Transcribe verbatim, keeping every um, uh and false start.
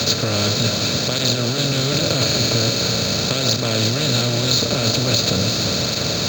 described by the renewed effort as by Rena was at Weston.